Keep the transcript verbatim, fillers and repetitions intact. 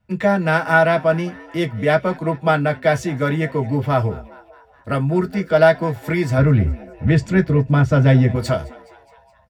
इङ्का नाआरा पनि एक व्यापक रूपमा नक्कासी गरिएको गुफा हो र मूर्तिकलाको फ्रिजहरूले विस्तृत रूपमा सजाइएको छ।